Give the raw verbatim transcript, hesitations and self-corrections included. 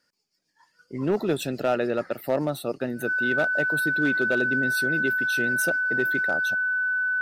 Il nucleo centrale della performance organizzativa è costituito dalle dimensioni di efficienza ed efficacia.